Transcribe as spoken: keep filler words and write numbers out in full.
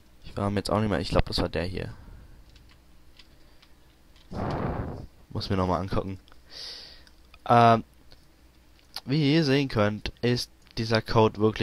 Ich war mir jetzt auch nicht mehr. Ich glaube, das war der hier. Muss mir nochmal angucken. Ähm, wie ihr sehen könnt, ist dieser Code wirklich